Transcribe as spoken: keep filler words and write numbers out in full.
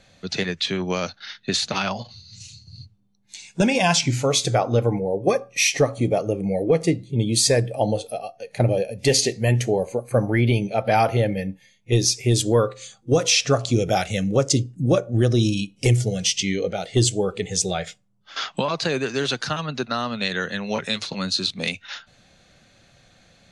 gravitated to uh, his style. Let me ask you first about Livermore. What struck you about Livermore? What did, you know, you said almost uh, kind of a, a distant mentor for, from reading about him and his, his work. What struck you about him? What did, what really influenced you about his work and his life? Well, I'll tell you, there's a common denominator in what influences me.